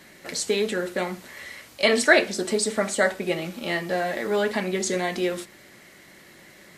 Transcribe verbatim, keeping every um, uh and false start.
a stage or a film. And it's great because it takes you from start to beginning, and uh, it really kind of gives you an idea of